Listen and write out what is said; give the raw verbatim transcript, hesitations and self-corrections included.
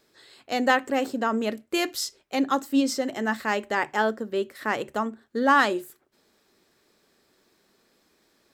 En daar krijg je dan meer tips en adviezen. En dan ga ik daar elke week ga ik dan live.